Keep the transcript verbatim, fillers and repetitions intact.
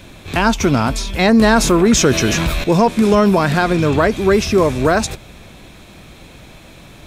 Astronauts and NASA researchers will help you learn why having the right ratio of rest